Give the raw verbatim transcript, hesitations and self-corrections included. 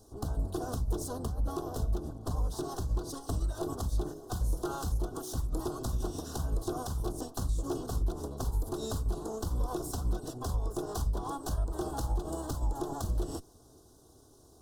من که حسن ندارم عاشق شهید روش از از منو شیبونی هر جا خوزه کشونی گفتی میمونی بازم ولی بازم با هم نمونی